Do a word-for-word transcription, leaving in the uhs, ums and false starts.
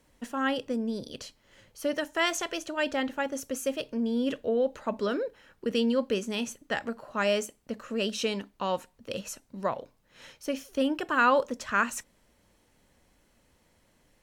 Identify the need. So the first step is to identify the specific need or problem within your business that requires the creation of this role. So think about the task